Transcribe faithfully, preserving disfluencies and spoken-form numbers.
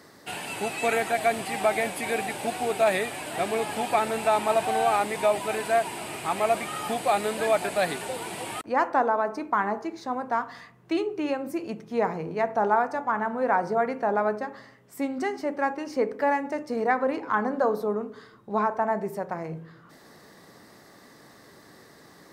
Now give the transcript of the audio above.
खूप पर्यटकांची बघ्यांची गर्दी खूप होत आहे, त्यामुळे खूप आनंद आम्हाला पण, आम्ही गावकरीचा आम्हाला बी खूप आनंद वाटत आहे। या तलावाची पाण्याची क्षमता तीन टी एम सी इतकी आहे। या तलावाच्या पाण्यामुळे राजेवाडी तलावाच्या सिंचन क्षेत्रातील शेतकऱ्यांच्या चेहऱ्यावरील आनंद ओसळून वाहताना दिसत आहे।